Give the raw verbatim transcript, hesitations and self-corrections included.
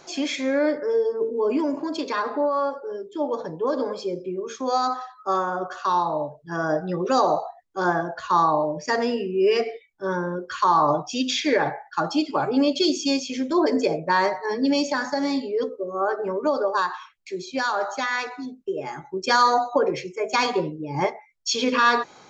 其实，呃，我用空气炸锅，呃，做过很多东西，比如说，呃，烤呃牛肉，呃，烤三文鱼，呃，烤鸡翅、烤鸡腿儿，因为这些其实都很简单。嗯、呃，因为像三文鱼和牛肉的话，只需要加一点胡椒，或者是再加一点盐，其实它